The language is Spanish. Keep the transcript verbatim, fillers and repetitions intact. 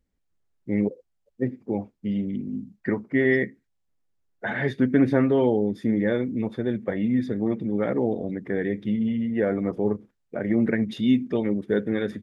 en México. Y creo que ah, estoy pensando si me iría, no sé, del país, a algún otro lugar, o, o me quedaría aquí, a lo mejor haría un ranchito, me gustaría tener así